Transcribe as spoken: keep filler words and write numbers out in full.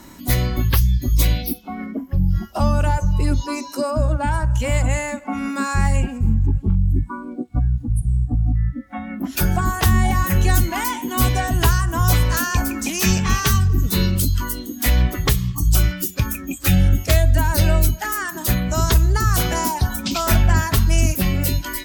Ora più piccola che mai. Farei anche a meno della nostalgia che da lontano torna a me.